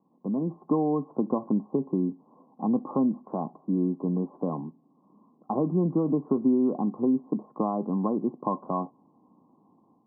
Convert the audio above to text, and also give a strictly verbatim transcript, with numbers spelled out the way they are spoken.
the many scores for Gotham City, and the Prince tracks used in this film. I hope you enjoyed this review, and please subscribe and rate this podcast.